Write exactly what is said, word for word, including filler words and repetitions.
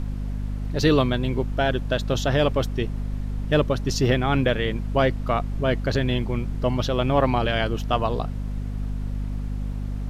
Ja silloin me niin kuin päädyttäisiin tuossa helposti, helposti siihen underiin, vaikka, vaikka se niin kuin tuommoisella normaaliajatustavalla